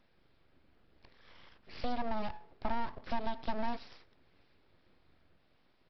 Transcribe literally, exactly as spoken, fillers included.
Фирма про телекинез.